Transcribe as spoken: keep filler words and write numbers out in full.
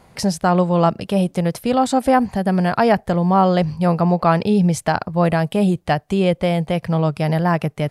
tuhatyhdeksänsataaluvulla kehittynyt filosofia tai tämmöinen ajattelumalli, jonka mukaan ihmistä voidaan kehittää tieteen, teknologian ja lääketieteen